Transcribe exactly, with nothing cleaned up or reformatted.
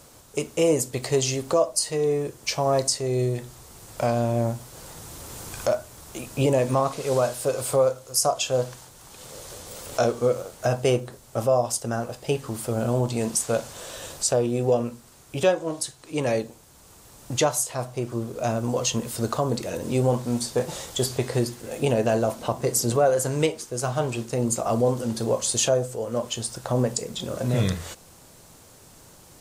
It is, because you've got to try to, uh, uh, you know, market your work for, for such a, a a big, a vast amount of people, for an audience that. So you want, you don't want to, you know, just have people um, watching it for the comedy element. You want them to, just because, you know, they love puppets as well. There's a mix. There's a hundred things that I want them to watch the show for, not just the comedy. Do you know what I mean? Mm.